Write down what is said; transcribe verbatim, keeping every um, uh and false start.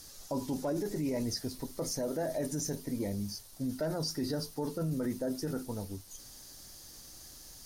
El topall de triennis que es pot percebre és de set triennis, comptant els que ja es porten meritatge reconeguts.